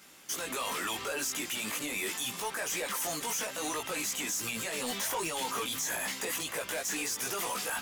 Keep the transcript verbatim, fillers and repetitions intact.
Lubelskie pięknieje i pokaż, jak fundusze europejskie zmieniają Twoją okolicę. Technika pracy jest dowolna.